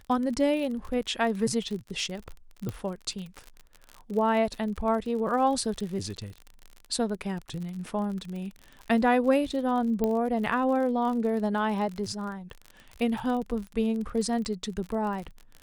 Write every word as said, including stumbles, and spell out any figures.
On the day in which I visited the ship, the fourteenth, Wyatt and party were also to visit it, so the captain informed me, and I waited on board an hour longer than I had designed, in hope of being presented to the bride,